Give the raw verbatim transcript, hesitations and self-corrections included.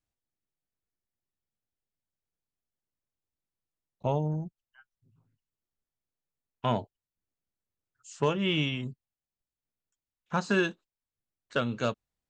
哦，哦，所以它是整个